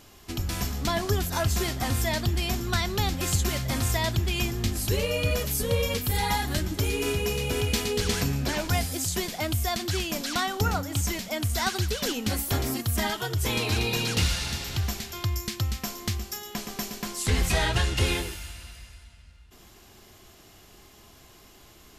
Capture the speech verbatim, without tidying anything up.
My wheels are sweet and seventeen. My man is sweet and seventeen. Sweet, sweet seventeen. My red is sweet and seventeen. My world is sweet and seventeen. Cause I'm sweet seventeen. Sweet seventeen.